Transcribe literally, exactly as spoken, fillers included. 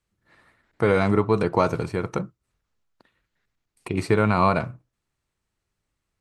Pero eran grupos de cuatro, ¿cierto? ¿Qué hicieron ahora?